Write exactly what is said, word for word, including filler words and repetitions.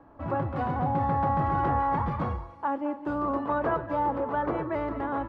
अरे तू मोरा प्यार वाली में ना